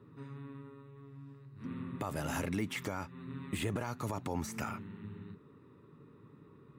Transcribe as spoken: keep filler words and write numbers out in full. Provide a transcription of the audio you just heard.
Pavel Hrdlička, Žebrákova pomsta.